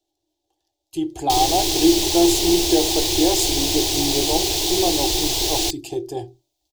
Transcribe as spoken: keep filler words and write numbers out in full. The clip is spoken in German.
Die Planer kriegen das mit der Verkehrswegegliederung immer noch nicht auf die Kette.